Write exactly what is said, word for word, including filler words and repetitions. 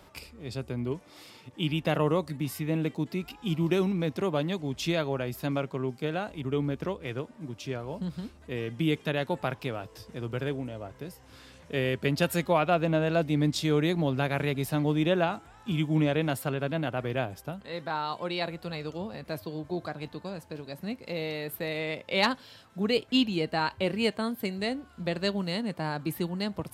esaten du, hiritar orok biziden lekutik hirureun metro baino gutxiagora izan beharko lukela, hirureun metro edo gutxiago, uh-huh. e, bi hektareako parke bat, edo berdegune bat, ez? E, pentsatzekoa da dena dela dimentsio horiek moldagarriak izango direla, hirigunearen azaleraren arabera, ezta? E, ba, hori argitu nahi dugu, eta ez dugu guk argituko, ezperuk eznik. E, ze, ea, gure hiri eta herrietan zein den berdegunean eta bizigunean